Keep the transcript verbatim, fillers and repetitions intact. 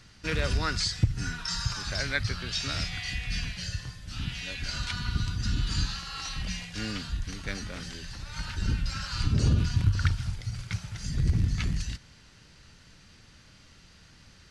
At once. Decided not to Krishna. Hmm, you can turn this.